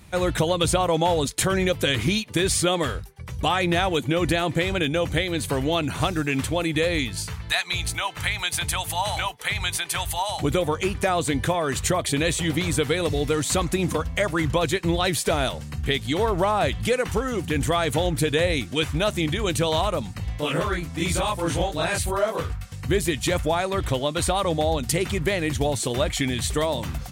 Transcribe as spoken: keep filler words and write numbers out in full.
Tyler, Columbus Auto Mall is turning up the heat this summer. Buy now with no down payment and no payments for one hundred twenty days. That means no payments until fall. No payments until fall. With over eight thousand cars, trucks, and S U Vs available, there's something for every budget and lifestyle. Pick your ride, get approved, and drive home today with nothing due until autumn. But hurry, these offers won't last forever. Visit Jeff Weiler Columbus Auto Mall and take advantage while selection is strong.